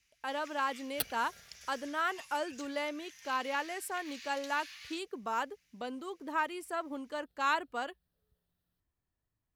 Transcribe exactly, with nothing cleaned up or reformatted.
अरब राजनेता अदनान अल दुलैमीक कार्यालयसँ निकललाक ठीक बाद बन्दूकधारीसब हुनकर कार पर